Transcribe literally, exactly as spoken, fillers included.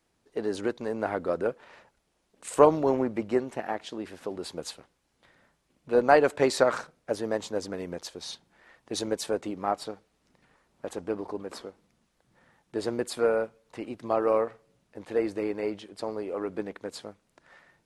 it is written in the Haggadah, from when we begin to actually fulfill this mitzvah. The night of Pesach, as we mentioned, has many mitzvahs. There's a mitzvah to eat matzah. That's a biblical mitzvah. There's a mitzvah to eat maror. In today's day and age, it's only a rabbinic mitzvah.